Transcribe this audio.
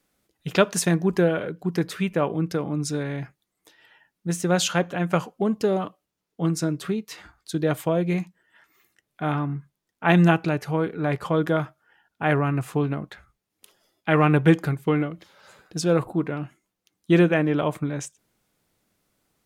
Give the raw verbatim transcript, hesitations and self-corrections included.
Ich glaube, das wäre ein guter, guter Tweet da unter unsere. Wisst ihr was? Schreibt einfach unter unseren Tweet zu der Folge. Um, I'm not like, like Holger. I run a full node. I run a Bitcoin full node. Das wäre doch gut, ja? Jeder, der eine laufen lässt.